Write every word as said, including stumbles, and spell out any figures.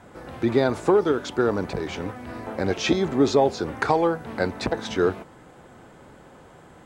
began further experimentation, and achieved results in color and texture